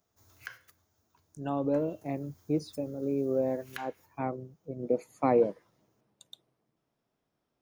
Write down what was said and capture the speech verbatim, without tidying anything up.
Noble and his family were not harmed in the fire.